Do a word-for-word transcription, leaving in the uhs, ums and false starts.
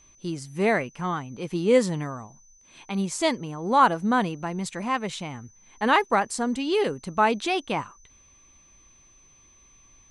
He's very kind, if he is an earl, and he sent me a lot of money by Mister Havisham, and I've brought some to you to buy Jake out."